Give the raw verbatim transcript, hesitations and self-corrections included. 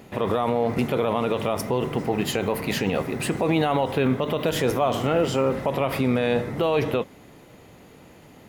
programu integrowanego transportu publicznego w Kiszyniowie. Przypominam o tym, bo to też jest ważne, że potrafimy dojść do